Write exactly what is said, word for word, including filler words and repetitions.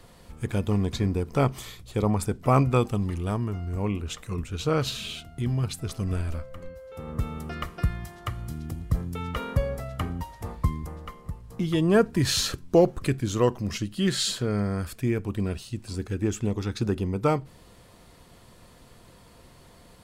εκατόν εξήντα επτά. Χαιρόμαστε πάντα όταν μιλάμε με όλες και όλους εσάς. Είμαστε στον αέρα. Η γενιά της pop και της rock μουσικής, αυτή από την αρχή της δεκαετίας του χίλια εννιακόσια εξήντα και μετά,